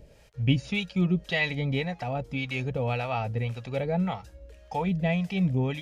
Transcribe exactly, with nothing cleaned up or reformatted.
බිස්වීක් YouTube channel එකෙන් ගෙන තවත් වීඩියෝ එකකට ඔයාලව ආදරෙන් එකතු කරගන්නවා. Covid nineteen goalie